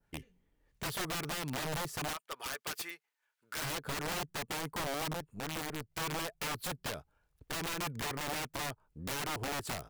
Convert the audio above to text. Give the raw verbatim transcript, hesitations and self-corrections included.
त्यसो गर्दा मन्दी समाप्त भएपछि ग्राहकहरूले तपाईको नियमित मूल्यहरू तिर्ने औचित्य प्रमाणित गर्न मात्र गाह्रो हुनेछ।